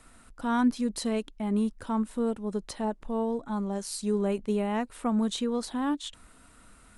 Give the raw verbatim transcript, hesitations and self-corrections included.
Can't you take any comfort with a tadpole unless you laid the egg from which he was hatched?